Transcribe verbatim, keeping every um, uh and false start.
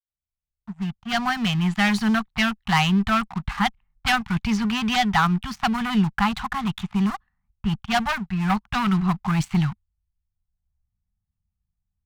যেতিয়া মই মেনেজাৰজনক তেওঁৰ ক্লায়েণ্টৰ কোঠাত তেওঁৰ প্ৰতিযোগীয়ে দিয়া দামটো চাবলৈ লুকাই থকা দেখিছিলোঁ, তেতিয়া বৰ বিৰক্ত অনুভৱ কৰিছিলোঁ।